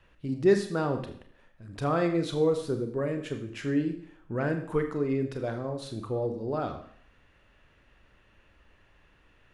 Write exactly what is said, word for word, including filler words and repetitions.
He dismounted, and tying his horse to the branch of a tree, ran quickly into the house and called aloud.